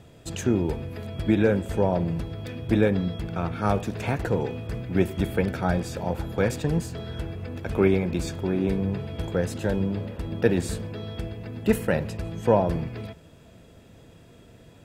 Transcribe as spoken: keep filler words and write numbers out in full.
It's true. We learn from, we learn uh, how to tackle with different kinds of questions, agreeing and disagreeing question that is different from